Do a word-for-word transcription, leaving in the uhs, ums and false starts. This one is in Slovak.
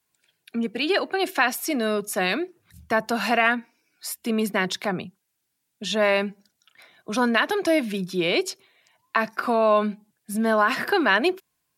Mne príde úplne fascinujúce táto hra s tými značkami. Že už len na tomto je vidieť, ako sme ľahko manipulovaní